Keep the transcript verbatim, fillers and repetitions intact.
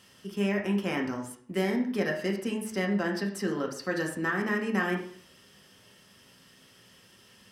care and candles. Then get a fifteen stem bunch of tulips for just nine ninety-nine.